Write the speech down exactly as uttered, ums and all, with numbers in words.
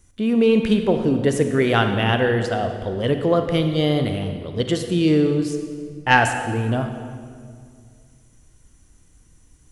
Do you mean people who disagree on matters of political opinion and religious views? Asked Lena.